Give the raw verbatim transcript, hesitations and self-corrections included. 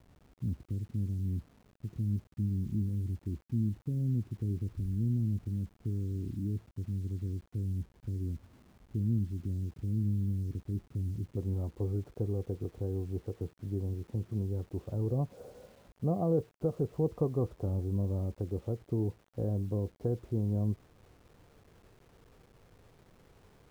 На спортной равной сохранности и европейскими целями tutaj zapomniano, natomiast jest pewnego rodzaju przełom w sprawie pieniędzy dla Ukrainy. Unia Europejska zapewniła pożyczkę dla tego kraju w wysokości dziewięćdziesiąt miliardów euro. No ale trochę słodko-gorzka wymowa tego faktu, bo te pieniądze